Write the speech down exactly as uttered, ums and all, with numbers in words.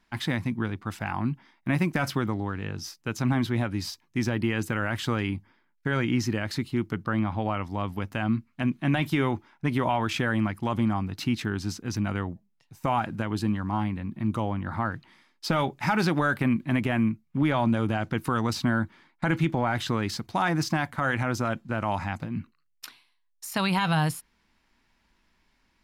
actually, I think, really profound. And I think that's where the Lord is, that sometimes we have these these ideas that are actually fairly easy to execute, but bring a whole lot of love with them. And and thank you. I think you all were sharing, like, loving on the teachers is, is another thought that was in your mind and, and goal in your heart. So how does it work? And and again, we all know that, but for a listener, how do people actually supply the snack cart? How does that, that all happen? So we have a